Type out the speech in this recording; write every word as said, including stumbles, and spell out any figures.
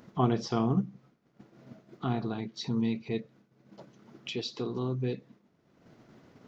on its own. I'd like to make it just a little bit